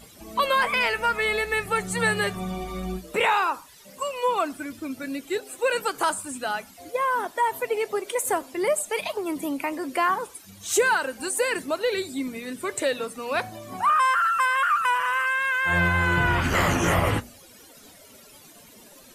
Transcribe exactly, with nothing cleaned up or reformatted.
Og nå har hele familien min forsvunnet. Bra! God morgen, fru Pumpernickel. For en fantastisk dag. Ja, det er fordi vi bor i Klesopolis, for ingenting kan gå galt. Kjære, det ser ut som at lille Jimmy vil fortelle oss noe.